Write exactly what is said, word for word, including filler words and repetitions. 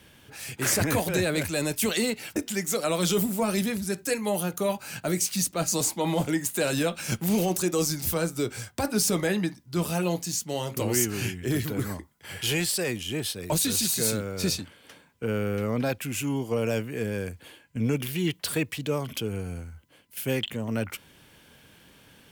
et s'accorder avec la nature. Et l'exemple. Alors je vous vois arriver, vous êtes tellement raccord avec ce qui se passe en ce moment à l'extérieur. Vous rentrez dans une phase de pas de sommeil, mais de ralentissement intense. Oui, oui, oui et totalement. Vous... J'essaie, j'essaie. Oh si, si, si, que... si, si, si. Euh, on a toujours la, euh, notre vie trépidante euh, fait qu'on a